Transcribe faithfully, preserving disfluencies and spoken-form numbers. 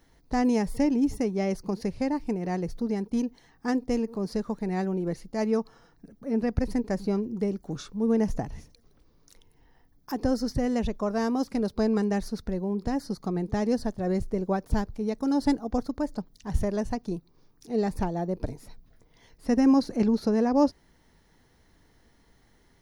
Tania Celis, ella es consejera general estudiantil ante el Consejo General Universitario en representación del C U S H. Muy buenas tardes. A todos ustedes les recordamos que nos pueden mandar sus preguntas, sus comentarios a través del WhatsApp que ya conocen o, por supuesto, hacerlas aquí en la sala de prensa. Cedemos el uso de la voz.